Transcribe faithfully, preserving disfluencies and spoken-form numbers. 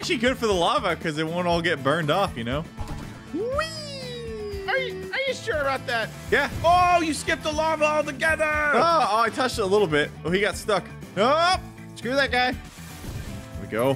Actually good for the lava because it won't all get burned off, you know? Whee! Are you, are you sure about that? Yeah. Oh, you skipped the lava altogether. Oh, oh, I touched it a little bit. Oh, he got stuck. Oh, screw that guy. There we go.